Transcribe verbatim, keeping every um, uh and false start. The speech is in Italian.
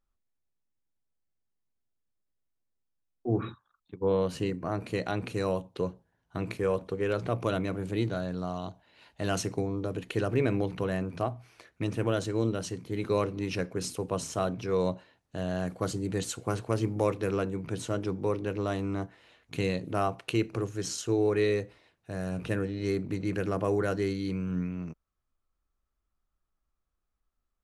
Uff, tipo sì, anche, anche otto, anche otto, che in realtà poi la mia preferita è la, è la seconda, perché la prima è molto lenta, mentre poi la seconda, se ti ricordi, c'è questo passaggio eh, quasi, di perso- quasi, quasi borderline, di un personaggio borderline che da che professore eh, pieno di debiti per la paura dei,